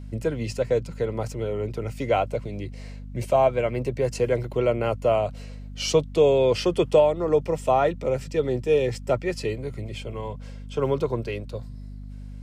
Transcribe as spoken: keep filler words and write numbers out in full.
intervista, che ha detto che il Mastermind è veramente una figata, quindi mi fa veramente piacere. Anche quella nata sotto sottotono, low profile, però effettivamente sta piacendo e quindi sono, sono molto contento.